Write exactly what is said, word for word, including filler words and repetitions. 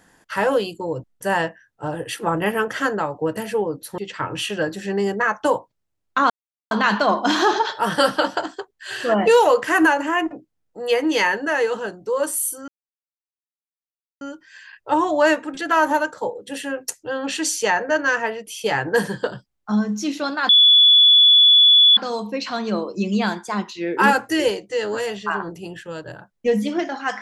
还有一个我在呃网站上看到过，但是我从去尝试的就是那个纳豆纳豆，啊，因对，为我看到它黏黏的，有很多丝，然后我也不知道它的口就是嗯是咸的呢还是甜的呢？呃，据说纳豆非常有营养价值，如啊，果对对，我也是这么听说的。有机会的话。